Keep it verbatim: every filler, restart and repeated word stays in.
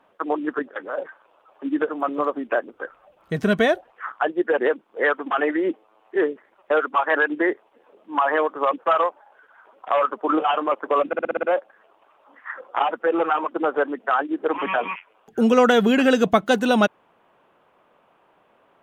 முடிஞ்சு போயிட்டாங்க. அஞ்சு பேரும் மண்ணோட போயிட்டாங்க சார். எத்தனை பேர்? அஞ்சு பேர். என்னோட மனைவி, என்னோட மகன் ரெண்டு, மகனோட சம்சாரம், அவரோட புள்ள ஆறு மாசத்து குழந்தை, ஆறு பேர்ல நான் மட்டும்தான் சார் மிச்சம். அஞ்சு பேரும் போயிட்டாங்க. உங்களோட வீடுகளுக்கு பக்கத்துல